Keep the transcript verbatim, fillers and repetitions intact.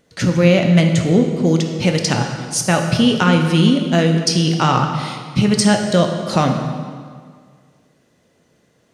career mentor called Pivoter, spelled P I V O T R, pivoter dot com.